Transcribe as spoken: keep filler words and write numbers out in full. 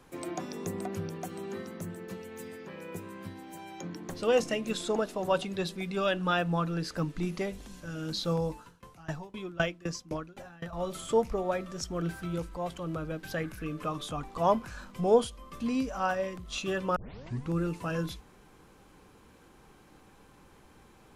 So guys, thank you so much for watching this video, and my model is completed. Uh, so I hope you like this model. I also provide this model free of cost on my website frame talks dot com. Mostly I share my tutorial files